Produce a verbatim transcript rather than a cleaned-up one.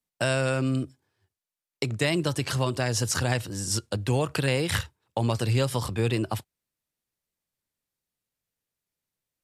Um, ik denk dat ik gewoon tijdens het schrijven het doorkreeg, omdat er heel veel gebeurde in de af-